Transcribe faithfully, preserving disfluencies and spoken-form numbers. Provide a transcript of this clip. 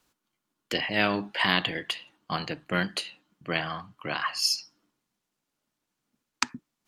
The hail pattered on the burnt brown grass.